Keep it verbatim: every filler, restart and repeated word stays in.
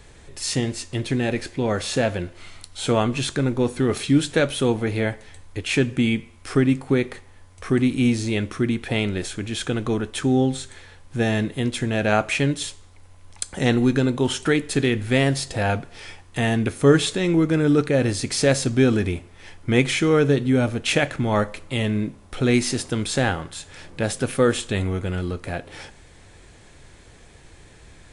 since Internet Explorer seven. So I'm just going to go through a few steps over here. It should be pretty quick, pretty easy, and pretty painless. We're just going to go to Tools, then Internet Options, and we're going to go straight to the Advanced tab. And the first thing we're going to look at is accessibility. Make sure that you have a check mark in Play System Sounds. That's the first thing we're going to look at.